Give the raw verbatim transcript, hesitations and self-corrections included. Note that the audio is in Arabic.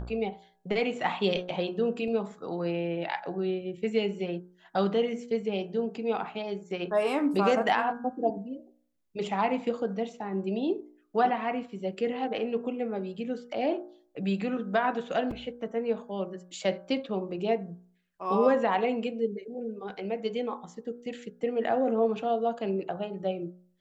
كيمياء دارس احياء هيدوم كيمياء وف- و- وفيزياء ازاي؟ او دارس فيزياء هيدوم كيمياء واحياء ازاي؟ فينفع بجد قعد لكن. فتره كبيره مش عارف ياخد درس عند مين ولا عارف يذاكرها، لان كل ما بيجيله سؤال بيجيله بعده سؤال من حته تانية خالص، شتتهم بجد. وهو اه. زعلان جدا لان الم- الماده دي نقصته كتير في الترم الاول، وهو ما شاء الله كان من الاوائل دايما.